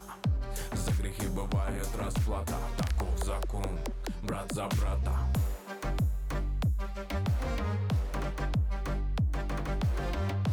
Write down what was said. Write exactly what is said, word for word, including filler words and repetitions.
За грехи бывает расплата, таков закон, брат за брата.